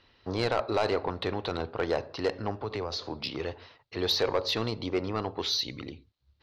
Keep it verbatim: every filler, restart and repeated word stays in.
maniera l'aria contenuta nel proiettile non poteva sfuggire, e le osservazioni divenivano possibili.